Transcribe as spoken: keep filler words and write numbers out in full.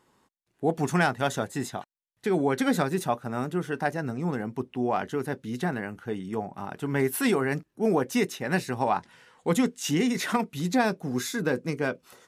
我补充两条小技巧，这个我这个小技巧可能就是大家能用的人不多啊，只有在 B 站的人可以用啊。就每次有人问我借钱的时候啊，我就截一张 B 站股市的那个